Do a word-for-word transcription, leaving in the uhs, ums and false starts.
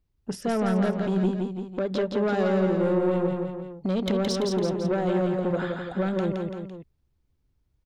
Ku ssaawa nga bbiri wajja kubaayo oluweweewo naye tewasuubirwa kubaayo nkuba kubanga